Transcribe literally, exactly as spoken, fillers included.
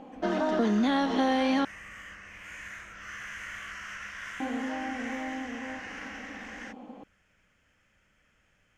Whenever you're